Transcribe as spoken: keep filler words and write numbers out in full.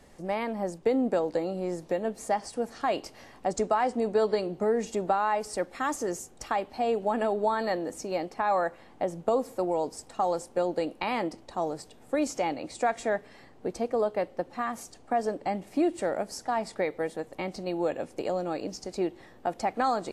The man has been building. He's been obsessed with height. As Dubai's new building, Burj Dubai, surpasses Taipei one oh one and the C N Tower as both the world's tallest building and tallest freestanding structure, we take a look at the past, present, and future of skyscrapers with Anthony Wood of the Illinois Institute of Technology.